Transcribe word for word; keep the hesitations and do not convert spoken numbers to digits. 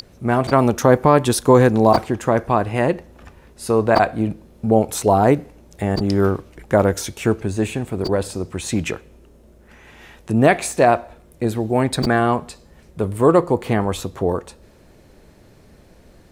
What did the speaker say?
Mount it on the tripod. Just go ahead and lock your tripod head so that you won't slide and you've got a secure position for the rest of the procedure. The next step is we're going to mount the vertical camera support